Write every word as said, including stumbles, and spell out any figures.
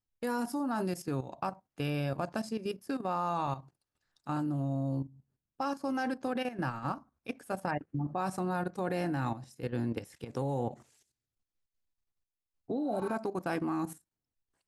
いやー、そうなんですよ。あって、私実は、あの、パーソナルトレーナー、エクササイズのパーソナルトレーナーをしてるんですけど、おお、ありがとうございます。